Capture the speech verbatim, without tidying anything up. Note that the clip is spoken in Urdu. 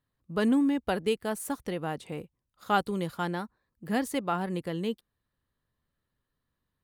بنوں میں پردے کا سخت رواج ہے خاتون خانہ گھر سے باہر نکلنے